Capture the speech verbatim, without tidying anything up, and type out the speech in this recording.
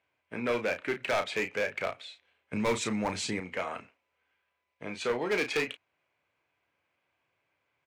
And know that good cops hate bad cops. And most of them want to see them gone. And so we're going to take